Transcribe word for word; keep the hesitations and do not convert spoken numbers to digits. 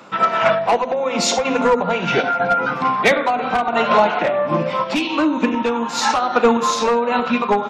All the boys, swing the girl behind you. Everybody promenade like that. Keep moving, don't stop it, don't slow down, keep it going.